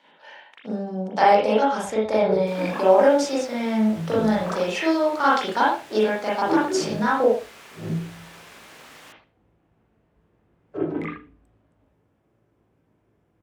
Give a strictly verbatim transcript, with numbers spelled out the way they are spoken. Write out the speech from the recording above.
음 날 내가 봤을 때는 여름 시즌 또는 인제 휴가 기간 이럴 때가 딱 지나고